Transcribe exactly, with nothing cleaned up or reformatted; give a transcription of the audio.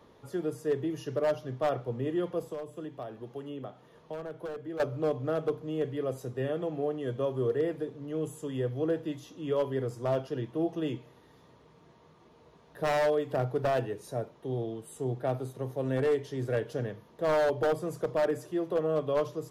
da se bivši bračni par pomirio pa su osuli paljbu po njima. Ona koja je bila dno dna dok nije bila sa Dejanom, on je doveo red, nju su je Vuletić i ovi razvlačili, tukli, kao i tako dalje. Sad tu su katastrofalne reči izrečene. Kao bosanska Paris Hilton, ona došla